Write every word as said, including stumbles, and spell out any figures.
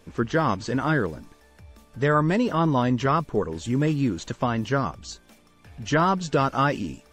for jobs in Ireland. There are many online job portals you may use to find jobs. Jobs dot I E